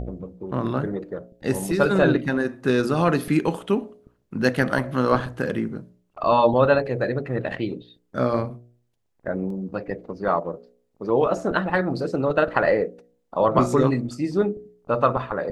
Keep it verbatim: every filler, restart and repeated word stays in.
كان بطولة والله. فيلم كام؟ هو السيزون اللي مسلسل. كانت ظهرت فيه اخته ده كان اجمل واحد تقريبا. اه، ما هو ده كان تقريبا كان الاخير. اه كان ده كانت فظيعه برضه. بس هو اصلا احلى حاجه في المسلسل ان هو ثلاث حلقات او اربع، بالظبط. كل سيزون ثلاث اربع حلقات.